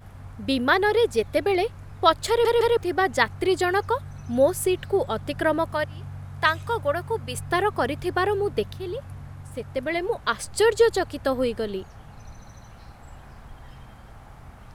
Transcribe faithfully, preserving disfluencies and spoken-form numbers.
ବିମାନରେ ଯେତେବେଳେ ପଛରେ ଥିବା ଯାତ୍ରୀ ଜଣକ ମୋ ସିଟ୍‌କୁ ଅତିକ୍ରମ କରି ତାଙ୍କ ଗୋଡ଼କୁ ବିସ୍ତାର କରିଥିବାର ମୁଁ ଦେଖିଲି, ସେତେବେଳେ ମୁଁ ଆଶ୍ଚର୍ଯ୍ୟଚକିତ ହୋଇଗଲି।